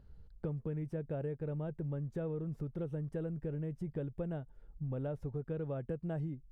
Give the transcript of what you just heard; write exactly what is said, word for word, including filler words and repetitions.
कंपनीच्या कार्यक्रमात मंचावरून सूत्रसंचालन करण्याची कल्पना मला सुखकर वाटत नाही.